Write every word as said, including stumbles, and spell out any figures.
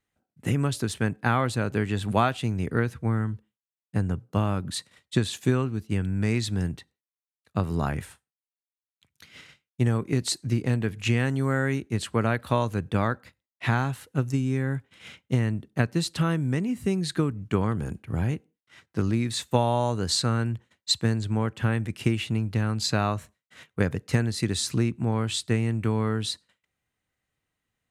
They must have spent hours out there just watching the earthworm and the bugs, just filled with the amazement of life. You know, it's the end of January. It's what I call the dark half of the year. And at this time, many things go dormant, right? The leaves fall, the sun spends more time vacationing down south. We have a tendency to sleep more, stay indoors.